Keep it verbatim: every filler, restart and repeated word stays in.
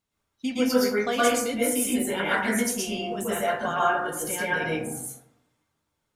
He was, he was replaced mid-season after his team was at the bottom of the standings.